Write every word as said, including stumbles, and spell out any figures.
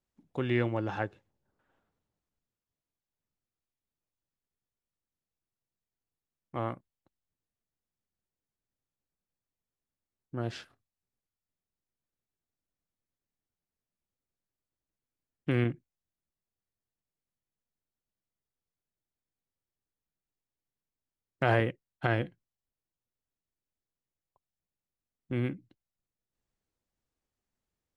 كل يوم ولا حاجة؟ اه. ماشي. امم. اي. اي. امم.